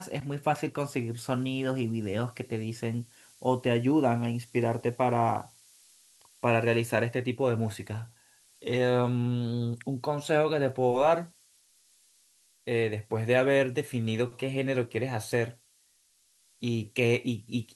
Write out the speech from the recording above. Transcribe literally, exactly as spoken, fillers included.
es muy fácil conseguir sonidos y videos que te dicen o te ayudan a inspirarte para, para realizar este tipo de música. Em, un consejo que te puedo dar, eh, después de haber definido qué género quieres hacer y, qué, y, y